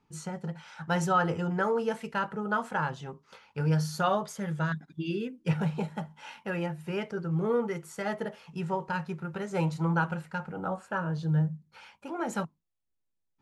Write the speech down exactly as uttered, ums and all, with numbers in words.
etcétera. Mas olha, eu não ia ficar para o naufrágio. Eu ia só observar aqui, eu ia, eu ia ver todo mundo, etcétera, e voltar aqui para o presente. Não dá para ficar para o naufrágio, né? Tem mais